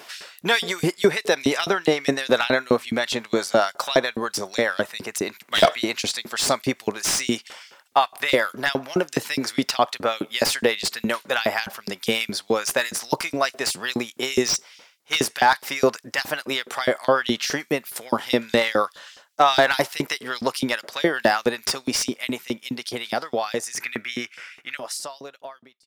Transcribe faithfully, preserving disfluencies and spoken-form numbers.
No, you hit, you hit them. The other name in there that I don't know if you mentioned was uh, Clyde Edwards-Helaire. I think it's, it might yep. be interesting for some people to see up there. Now, one of the things we talked about yesterday, just a note that I had from the games, was that it's looking like this really is his backfield, definitely a priority treatment for him there. Uh, and I think that you're looking at a player now that until we see anything indicating otherwise is going to be, you know, a solid R B.